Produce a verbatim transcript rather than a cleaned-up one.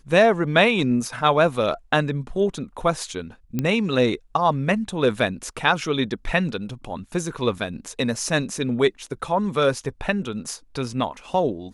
There remains, however, an important question, namely, are mental events causally dependent upon physical events in a sense in which the converse dependence does not hold?